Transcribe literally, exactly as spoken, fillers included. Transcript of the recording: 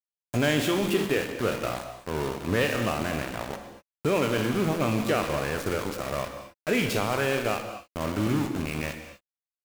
နိုင်ရှုံးဖြစ်တဲ့အတွက်သာဟိုမဲအမှားနိုင်နိုင်တာပေါ့ဒါပေမဲ့လူလူထောက်ခံမှုကျသွားတယ်ဆိုတဲ့ဥစ္စာတော့အဲ့ဒီဂျားတွေကလူလူအနေနဲ့